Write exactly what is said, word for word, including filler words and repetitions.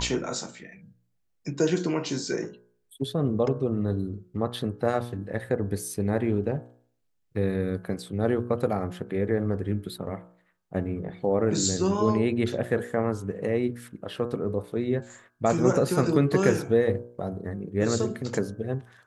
ماتش للاسف يعني. انت شفت الماتش ازاي؟ خصوصا برضو ان الماتش انتهى في الاخر بالسيناريو ده. آه، كان سيناريو قاتل على مشجعي ريال مدريد بصراحة. يعني حوار ال- الجون يجي بالظبط. في آخر خمس دقايق في الأشواط الإضافية، في بعد ما أنت الوقت أصلا بدل كنت الضايع. كسبان، بعد يعني ريال مدريد كان بالظبط. كسبان